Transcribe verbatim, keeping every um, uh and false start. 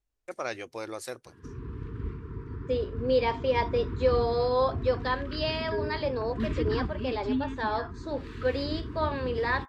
para yo poderlo hacer, pues. Sí, mira, fíjate, yo, yo cambié una Lenovo que tenía porque el año pasado sufrí con mi laptop